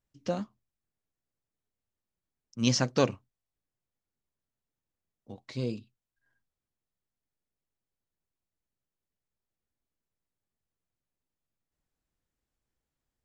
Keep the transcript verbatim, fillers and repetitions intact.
Está, ni es actor. Ok.